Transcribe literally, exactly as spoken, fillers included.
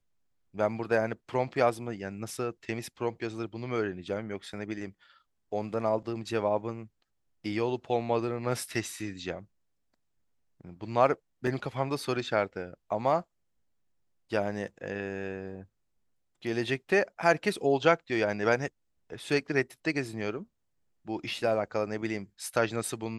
Ben burada yani prompt yazma, yani nasıl temiz prompt yazılır bunu mu öğreneceğim, yoksa ne bileyim ondan aldığım cevabın iyi olup olmadığını nasıl test edeceğim? Yani bunlar benim kafamda soru işareti. Ama yani eee, gelecekte herkes olacak diyor yani. Ben hep sürekli Reddit'te geziniyorum. Bu işle alakalı, ne bileyim staj nasıl